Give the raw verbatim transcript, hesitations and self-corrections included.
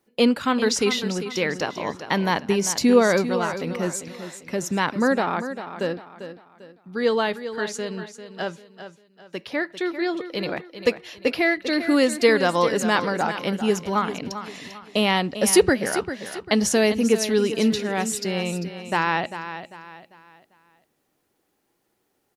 in conversation, in conversation with Daredevil, with Daredevil and that and these that two these are overlapping because because Matt Murdock, Murdock the, the, the real life real person, person of, of the character, the character real anyway, anyway the, the character the who is Daredevil, is, Daredevil is Matt Murdock, Matt Murdock and he is blind, and, blind. and, and a, superhero. a superhero and so I and think so it's I really think it's interesting, interesting that, that